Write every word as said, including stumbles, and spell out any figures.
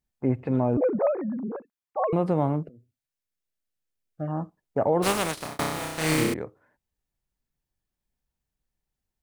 ihtimal. Anladım, anladım. Hı hı. Ya orada da mesela aklıma şey geliyor.